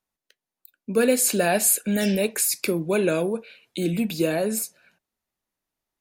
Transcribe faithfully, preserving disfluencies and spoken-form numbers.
Boleslas n'annexe que Wolow et Lubiąż.